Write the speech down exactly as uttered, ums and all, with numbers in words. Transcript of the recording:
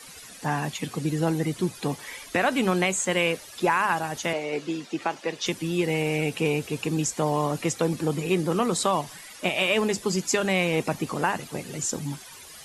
Uh, cerco di risolvere tutto, però di non essere chiara, cioè di, di far percepire che, che, che mi sto, che sto implodendo, non lo so, è, è un'esposizione particolare quella, insomma.